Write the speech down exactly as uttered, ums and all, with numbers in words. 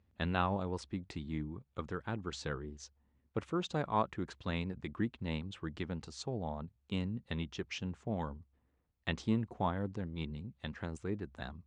And now I will speak to you of their adversaries. But first I ought to explain that the Greek names were given to Solon in an Egyptian form, and he inquired their meaning and translated them.